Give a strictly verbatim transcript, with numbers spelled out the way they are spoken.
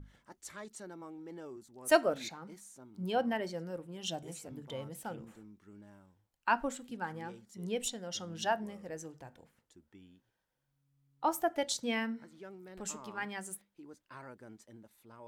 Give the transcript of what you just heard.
Co gorsza, nie odnaleziono również żadnych śladów Jamesonów, a poszukiwania nie przynoszą żadnych rezultatów. Ostatecznie poszukiwania zostały